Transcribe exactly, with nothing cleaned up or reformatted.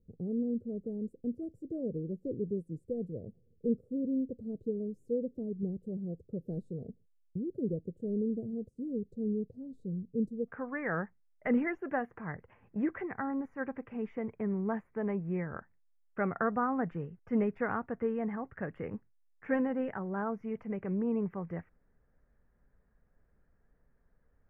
online programs, and flexibility to fit your busy schedule, including the popular Certified Natural Health Professional. You can get the training that helps you turn your passion into a career. And here's the best part. You can earn the certification in less than a year. From herbology to naturopathy and health coaching, Trinity allows you to make a meaningful difference.